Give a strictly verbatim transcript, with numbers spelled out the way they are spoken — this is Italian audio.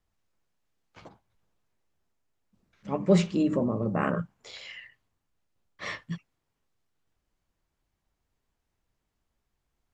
Fa un po' schifo, ma va bene.